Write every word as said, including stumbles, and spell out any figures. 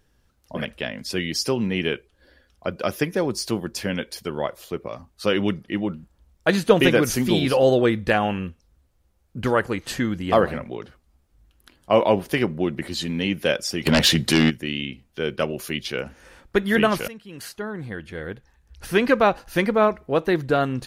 on right. that game. So you still need it. I, I think they would still return it to the right flipper. So it would it would. I just don't think it would singles... feed all the way down directly to the. I reckon it would. I, I think it would because you need that so you can actually do the, the double feature. But you're feature. not thinking Stern here, Jared. Think about think about what they've done